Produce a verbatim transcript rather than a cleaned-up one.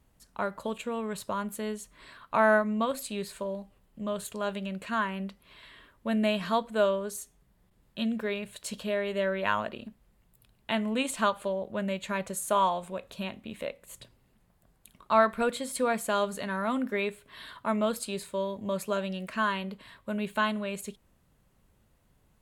Our cultural responses are most useful, most loving and kind when they help those in grief to carry their reality, and least helpful when they try to solve what can't be fixed. Our approaches to ourselves in our own grief are most useful, most loving and kind when we find ways to